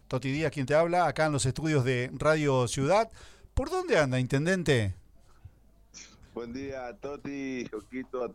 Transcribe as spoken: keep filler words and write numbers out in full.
Toti Díaz, quien te habla, acá en los estudios de Radio Ciudad. ¿Por dónde anda, intendente? Buen día, Toti, Joquito, a